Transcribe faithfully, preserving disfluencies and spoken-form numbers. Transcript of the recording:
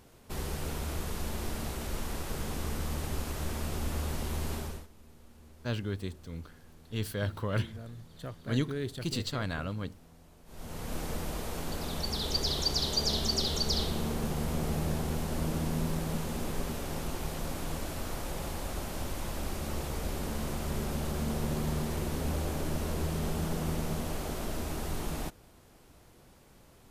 Pezsgőt ittunk. Éjfélkor. Igen, csak mondjuk és csak kicsit sajnálom, hogy